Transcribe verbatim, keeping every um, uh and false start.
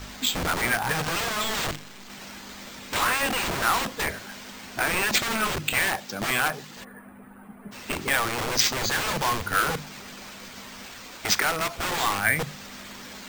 I mean, there's a little planning out there. I mean, that's what I don't get. I mean, I, you know, he's, he's in the bunker. He's got an uphill lie.